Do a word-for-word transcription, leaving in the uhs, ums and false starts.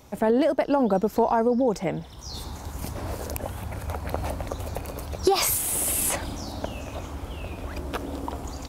For a little bit longer before I reward him. Yes!